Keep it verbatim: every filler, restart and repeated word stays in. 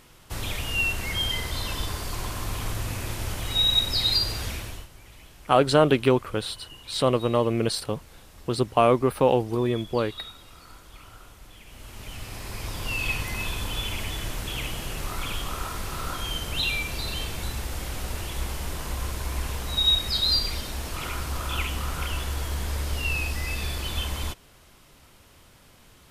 Alexander Gilchrist, son of another minister, was the biographer of William Blake.